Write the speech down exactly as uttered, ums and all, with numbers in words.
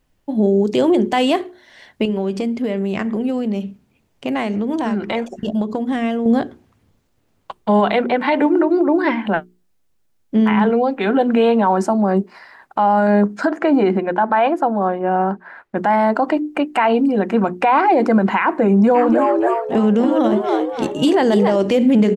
hủ tiếu miền Tây á, mình ngồi trên thuyền mình ăn cũng vui này. Cái này đúng là Ừ, em trải nghiệm một không hai luôn á. ồ em em thấy đúng đúng đúng ha, là lạ Ừ. luôn á, kiểu lên ghe ngồi xong rồi ờ, thích cái gì thì người ta bán, xong rồi ờ, người ta có cái cái cây giống như là cái vật cá vậy cho mình thả tiền vô nữa. Ừ đúng rồi. Ý ý là lần đầu tiên mình được